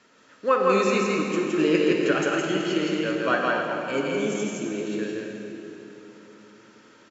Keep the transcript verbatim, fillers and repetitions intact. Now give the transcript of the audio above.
What music would you play to drastically change the vibe of any situation?